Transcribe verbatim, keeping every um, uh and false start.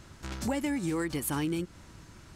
Whether you're designing,